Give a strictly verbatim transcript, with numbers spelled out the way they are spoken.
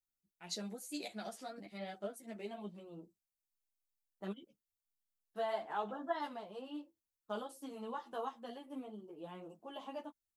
عشان بصي احنا اصلا احنا خلاص احنا بقينا مدمنين. تمام. فعقبال بقى ما ايه، خلاص ان واحده واحده لازم ال... يعني كل حاجه تاخد